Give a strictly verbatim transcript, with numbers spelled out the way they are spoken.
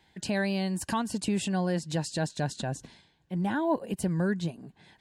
libertarians, constitutionalists, just, just, just, just. And now it's emerging